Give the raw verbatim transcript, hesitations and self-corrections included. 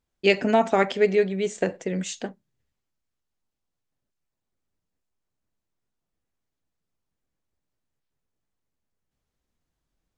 Yakından takip ediyor gibi hissettirmişti.